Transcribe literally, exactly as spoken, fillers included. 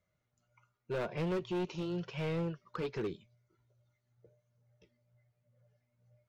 The energy team came quickly.